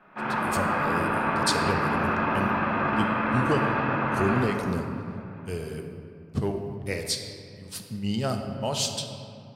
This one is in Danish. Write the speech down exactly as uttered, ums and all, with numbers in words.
Det er for meget detaljer med det, men det bygger grundlæggende øh, på, at jo mere most